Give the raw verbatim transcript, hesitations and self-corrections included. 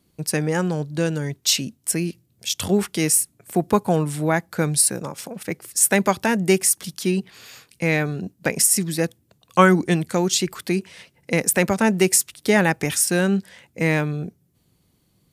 une semaine, on te donne un cheat. T'sais, je trouve qu'il ne faut pas qu'on le voit comme ça, dans le fond. Fait que c'est important d'expliquer, euh, ben, si vous êtes un ou une coach, écoutez, euh, c'est important d'expliquer à la personne euh,